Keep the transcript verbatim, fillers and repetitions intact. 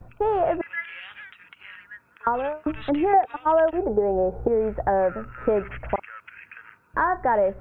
Hey everybody, Hollow, and here at Hollow we've been doing a series of kids' classes. I've got a